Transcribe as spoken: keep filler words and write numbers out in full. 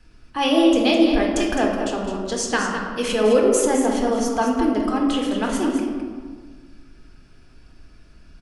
I ain't in any particular trouble just now, if you wouldn't send a fellow stumping the country for nothing.